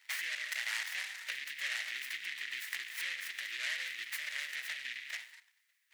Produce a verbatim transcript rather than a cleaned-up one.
Zio Carafa è intitolato all'Istituto di Istruzione Superiore di Correca Famiglia.